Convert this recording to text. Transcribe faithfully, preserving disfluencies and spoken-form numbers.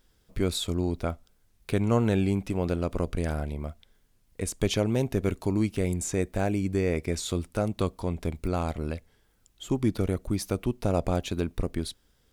più assoluta che non nell'intimo della propria anima, e specialmente per colui che ha in sé tali idee che soltanto a contemplarle subito riacquista tutta la pace del proprio spirito.